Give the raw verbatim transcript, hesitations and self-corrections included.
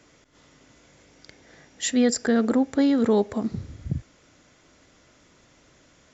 шведская группа европа